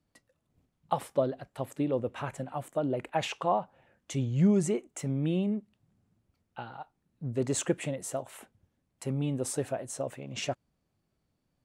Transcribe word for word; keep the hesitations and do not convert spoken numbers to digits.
afdal, at-tafdeel, or the pattern afdal, like ashqa, to use it to mean uh, the description itself, to mean the sifa itself, yani shaq.